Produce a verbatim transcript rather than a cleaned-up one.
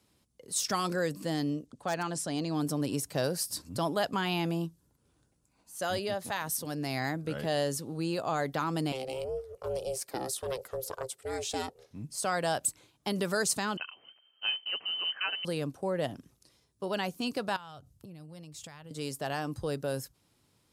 stronger than, quite honestly, anyone's on the East Coast. Don't let Miami sell you a fast one there, because right. we are dominating on the East Coast when it comes to entrepreneurship, mm-hmm. startups, and diverse founders. Really important. But when I think about, you know, winning strategies that I employ both